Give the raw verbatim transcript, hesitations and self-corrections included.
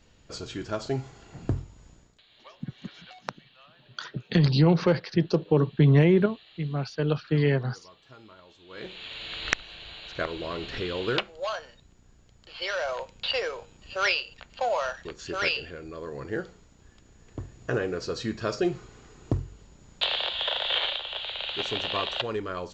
S S U testing. El guión fue escrito por Piñeiro y Marcelo Figueras. It's got a long tail there. One, zero, two, three, four. Let's see three. If I can hit another one here. And I N S S U testing. This one's about twenty miles.